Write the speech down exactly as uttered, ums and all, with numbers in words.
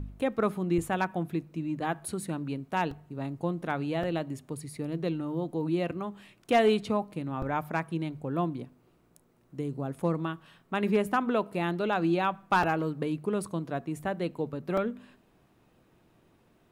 que profundiza la conflictividad socioambiental y va en contravía de las disposiciones del nuevo gobierno que ha dicho que no habrá fracking en Colombia. De igual forma, manifiestan bloqueando la vía para los vehículos contratistas de Ecopetrol